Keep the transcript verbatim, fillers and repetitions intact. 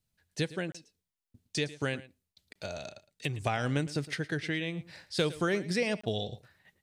different different uh, environments of trick or treating. So, for example,